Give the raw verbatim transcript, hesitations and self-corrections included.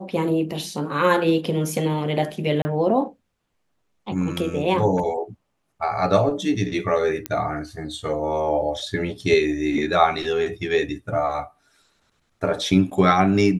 piani personali che non siano relativi al lavoro? Hai qualche Mm, idea? boh, a- ad oggi ti dico la verità, nel senso, se mi chiedi, Dani, dove ti vedi tra, tra cinque anni,